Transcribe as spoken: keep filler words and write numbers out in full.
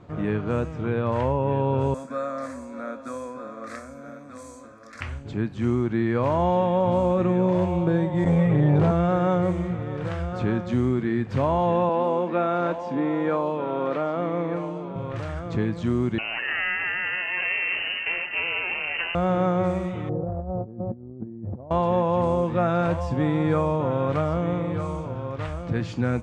یه قطره آبم ندارم، چجوری آروم بگیرم، چجوری طاقت بیارم، چجوری طاقت بیارم. تشنه